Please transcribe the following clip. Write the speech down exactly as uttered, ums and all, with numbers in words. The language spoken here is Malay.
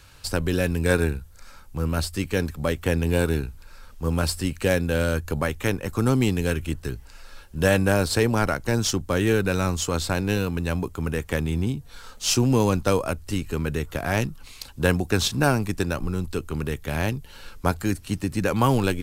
stabilan negara, memastikan kebaikan negara, memastikan uh, kebaikan ekonomi negara kita. Dan uh, saya mengharapkan supaya dalam suasana menyambut kemerdekaan ini, semua orang tahu arti kemerdekaan, dan bukan senang kita nak menuntut kemerdekaan, maka kita tidak mahu lagi